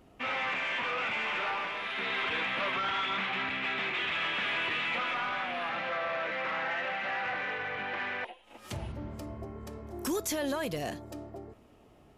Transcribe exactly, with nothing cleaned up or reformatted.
Gute Leute.